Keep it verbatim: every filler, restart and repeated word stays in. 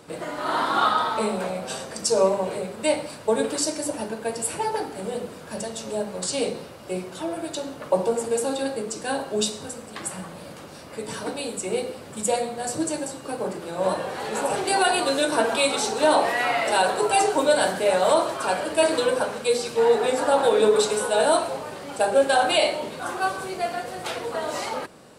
네. 네, 그쵸. 네. 근데 머리부터 시작해서 발끝까지 사람한테는 가장 중요한 것이 네, 컬러를 좀 어떤 색을 써줘야 될지가 오십 퍼센트 이상이에요. 그 다음에 이제 디자인이나 소재가 속하거든요. 그래서 상대방의 눈을 감게 해주시고요. 자, 끝까지 보면 안 돼요. 자, 끝까지 눈을 감고 계시고 왼손 한번 올려보시겠어요? 자, 그런 다음에